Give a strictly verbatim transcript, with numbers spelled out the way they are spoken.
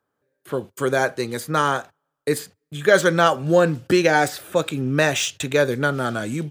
for for that thing. It's not. It's you guys are not one big ass fucking mesh together. No, no, no. You